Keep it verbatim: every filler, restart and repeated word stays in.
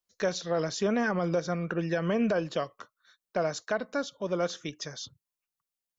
Que es relacione amb el desenrotllament del joc, de les cartes o de les fitxes.